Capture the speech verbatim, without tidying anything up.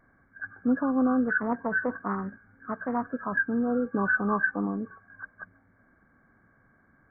می توانند به شما پاسخ دهند، حتی وقتی تصمیم دارید ناشناس بمانید.